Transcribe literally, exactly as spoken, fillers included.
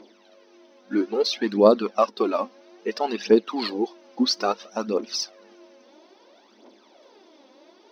Le nom suédois de Hartola est en effet toujours Gustaf Adolphs.